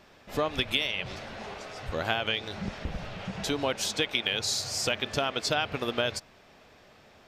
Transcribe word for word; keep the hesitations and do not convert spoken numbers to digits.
from the game for having too much stickiness. Second time it's happened to the Mets.